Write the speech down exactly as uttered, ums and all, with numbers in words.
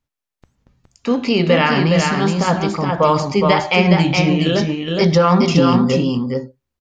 Tutti i brani, Tutti i brani sono stati sono composti da Andy Gill e John King.